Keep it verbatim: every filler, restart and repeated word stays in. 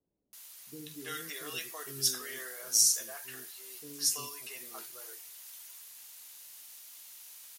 During the early part of his career as an actor, he slowly gained popularity.